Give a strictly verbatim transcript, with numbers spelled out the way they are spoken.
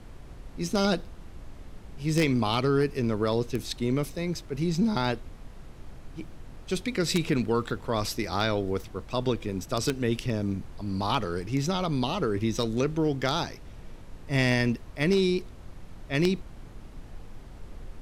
he's not, he's a moderate in the relative scheme of things, but he's not, he, just because he can work across the aisle with Republicans doesn't make him a moderate. He's not a moderate. He's a liberal guy. And any, any